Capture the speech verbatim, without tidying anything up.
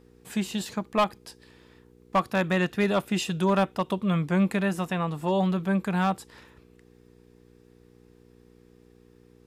affiches geplakt. Pak dat je bij de tweede affiche door hebt dat op een bunker is, dat hij naar de volgende bunker gaat.